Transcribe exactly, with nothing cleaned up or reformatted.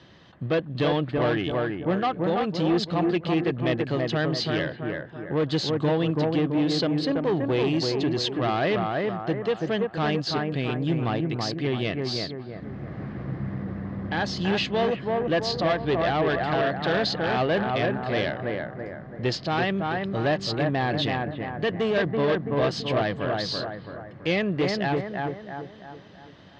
But don't worry, we're not going to use complicated medical terms here. We're just going to give you some simple ways to describe the different kinds of pain you might experience. As usual, let's start with our characters, Alan and Claire. This time, let's imagine that they are both bus drivers. In this